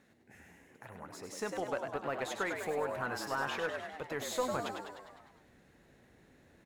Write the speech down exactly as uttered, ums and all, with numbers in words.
I don't want to say simple, but, but like a straightforward kind of slasher, but there's so much